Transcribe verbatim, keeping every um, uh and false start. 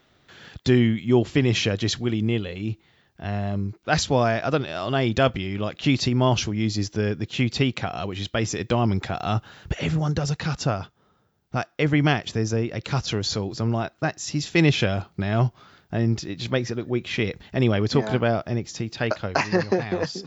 do your finisher just willy-nilly. Um, that's why I don't on A E W, like Q T Marshall uses the the Q T cutter, which is basically a diamond cutter, but everyone does a cutter. Like every match, there's a, a cutter of sorts. I'm like, that's his finisher now, and it just makes it look weak shit. Anyway, we're talking yeah. about N X T Takeover in your house.